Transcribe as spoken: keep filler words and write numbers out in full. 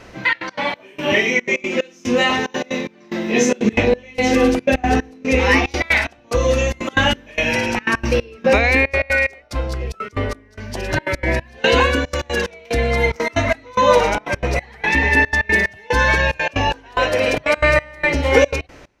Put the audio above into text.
Maybe this life is a little bad. I'm holding my hand. Happy birthday.